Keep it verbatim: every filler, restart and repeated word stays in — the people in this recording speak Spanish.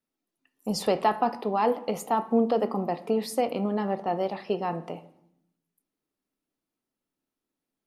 En su etapa actual está a punto de convertirse en una verdadera gigante.